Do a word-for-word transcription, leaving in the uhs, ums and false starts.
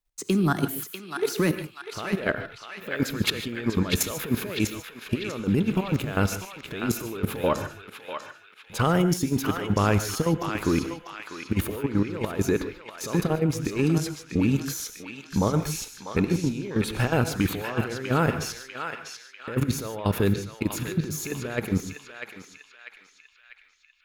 In life. Here's Rick. Hi there. Thanks for checking in with myself and Faith here on the mini podcast, Things to Live For. Time seems to go by so quickly. Before we realize it, sometimes days, weeks, months, and even years pass before our very eyes. Every so often, it's good to sit back and